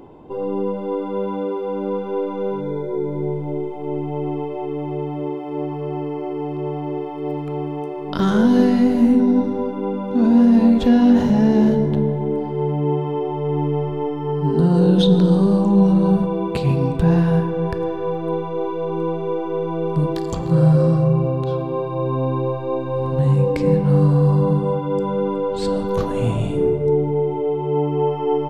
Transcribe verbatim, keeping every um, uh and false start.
So clean.